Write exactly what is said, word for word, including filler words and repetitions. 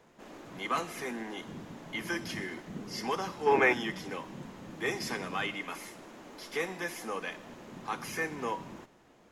にばん線に伊豆急下田方面行きの電車が参ります。危険ですので白線の